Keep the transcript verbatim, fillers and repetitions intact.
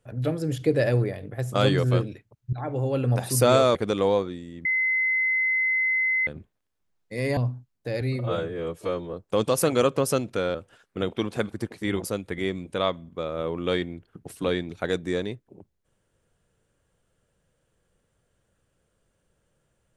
الدرامز مش كده قوي يعني، بحس ايوه الدرامز فاهم. اللي بيلعبه هو اللي مبسوط بيه تحسها اكتر. كده اللي هو بي... يعني. ايه اه تقريبا. ايوه فاهم. طب انت اصلا جربت مثلا انت، انك بتقول بتحب كتير كتير، مثلا انت جيم تلعب آه، اونلاين اوفلاين الحاجات دي يعني؟